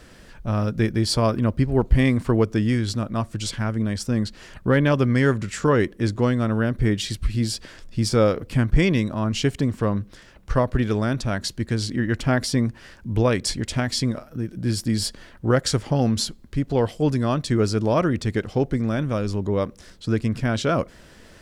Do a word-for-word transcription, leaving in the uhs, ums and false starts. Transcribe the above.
Uh, they, they saw, you know, people were paying for what they use, not not for just having nice things. Right now, the mayor of Detroit is going on a rampage. He's he's he's uh, campaigning on shifting from property to land tax because you're, you're taxing blight. You're taxing these these wrecks of homes people are holding on to as a lottery ticket, hoping land values will go up so they can cash out.